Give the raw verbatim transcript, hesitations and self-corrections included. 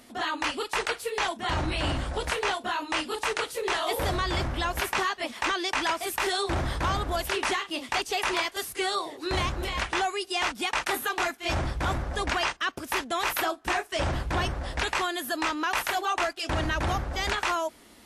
about me? What you, what you know about me? What you know about me? What you, what you know? Listen, my lip gloss is popping, my lip gloss is cool. All the boys keep jocking, they chase me after school. Mac, Mac, L'Oreal, yep, cause I'm worth it. Oh, the way I put it on so perfect. Wipe the corners of my mouth so I work it when I walk down the hall.